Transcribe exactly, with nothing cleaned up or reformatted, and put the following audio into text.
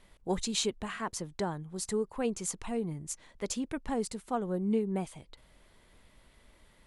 What he should perhaps have done was to acquaint his opponents that he proposed to follow a new method.